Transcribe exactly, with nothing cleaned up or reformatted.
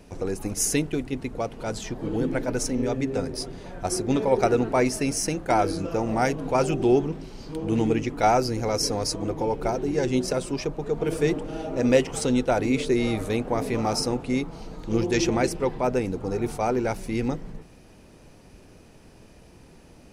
Fortaleza tem cento e oitenta e quatro casos de chikungunya para cada cem mil habitantes. A segunda colocada no país tem cem casos, então mais, quase o dobro do número de casos em relação à segunda colocada, e a gente se assusta porque o prefeito é médico sanitarista e vem com a afirmação que nos deixa mais preocupados ainda. Quando ele fala, ele afirma